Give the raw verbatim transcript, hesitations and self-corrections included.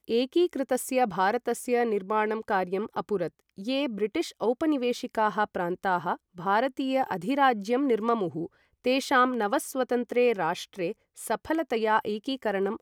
एकीकृतस्य भारतस्य निर्माणं कार्यम् अपुरत्, ये ब्रिटिश् औपनिवेशिकाः प्रान्ताः भारतीय अधिराज्यं निर्ममुः, तेषां नवस्वतन्त्रे राष्ट्रे सफलतया एकीकरणम्